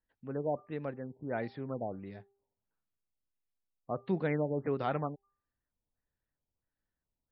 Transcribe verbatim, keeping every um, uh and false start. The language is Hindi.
बोलेगा अब तो इमरजेंसी आईसीयू में डाल दिया है, और तू कहीं ना कहीं से उधार मांग।